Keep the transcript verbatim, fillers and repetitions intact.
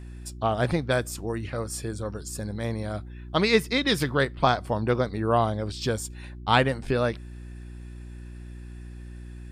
Uh, I think that's where he hosts his over at Cinemania. I mean, it's, it is a great platform. Don't get me wrong. It was just, I didn't feel like